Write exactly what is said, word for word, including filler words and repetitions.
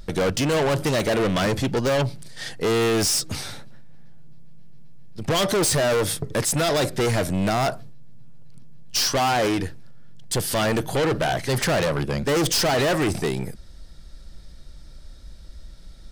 Go. Do you know one thing I got to remind people though is the Broncos have. It's not like they have not tried to find a quarterback. They've tried everything. They've tried everything.